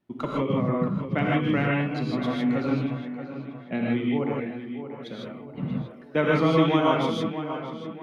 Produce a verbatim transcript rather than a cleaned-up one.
a couple of our family friends and also my cousin, and we ordered. So there was only one option.